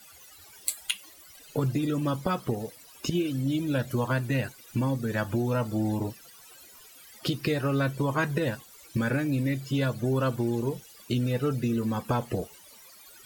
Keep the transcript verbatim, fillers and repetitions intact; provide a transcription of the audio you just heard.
Odilo mapapo tye inyim latwok adek ma obedo aburu aburu. Kiketo latwok adek ma rangine tye aburu aburu inget odilo mapapo.